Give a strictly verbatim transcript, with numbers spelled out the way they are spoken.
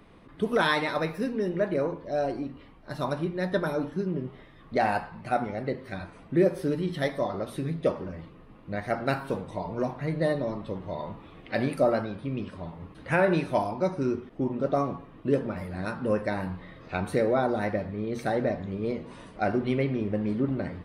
ทุกรายเนี่ยเอาไปครึ่งหนึ่งแล้วเดี๋ยวเอ่ออีกสองอาทิตย์นะจะมาเอาอีกครึ่งหนึ่งอย่าทำอย่างนั้นเด็ดขาดเลือกซื้อที่ใช้ก่อนแล้วซื้อให้จบเลยนะครับนัดส่งของล็อกให้แน่นอนส่งของอันนี้กรณีที่มีของถ้าไม่มีของก็คือคุณก็ต้องเลือกใหม่แล้วโดยการถามเซลล์ว่าลายแบบนี้ไซส์แบบนี้รุ่นนี้ไม่มีมันมีรุ่นไหน